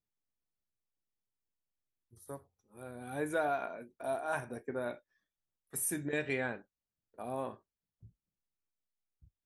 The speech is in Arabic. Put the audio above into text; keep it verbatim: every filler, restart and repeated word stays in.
بالظبط، آه، عايز أ- اهدى كده، بس دماغي يعني. اه.